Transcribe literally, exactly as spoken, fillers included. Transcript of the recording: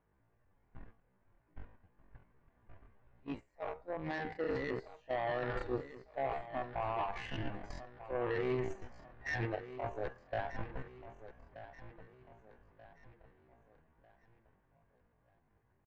He supplemented his charge with stuff from auctions, stories, and the public deck.